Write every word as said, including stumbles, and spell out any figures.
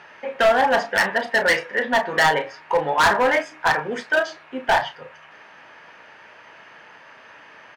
todas las plantas terrestres naturales, como árboles, arbustos y pastos.